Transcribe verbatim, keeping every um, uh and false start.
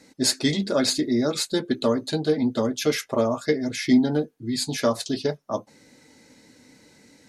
Es gilt als die erste bedeutende in deutscher Sprache erschienene wissenschaftliche Abhandlung.